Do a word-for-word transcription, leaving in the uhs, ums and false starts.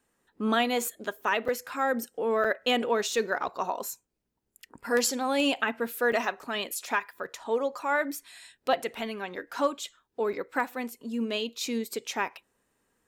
minus the fibrous carbs or and or sugar alcohols. Personally, I prefer to have clients track for total carbs, but depending on your coach or your preference, you may choose to track